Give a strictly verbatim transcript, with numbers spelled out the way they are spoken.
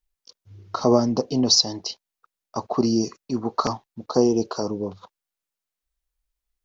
Kabanda Innocent ukuriye Ibuka mu karere ka Rubavu